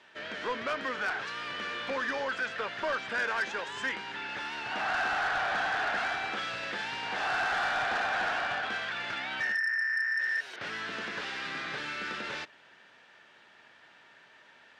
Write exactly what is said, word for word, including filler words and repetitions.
Remember that, for yours is the first head I shall see.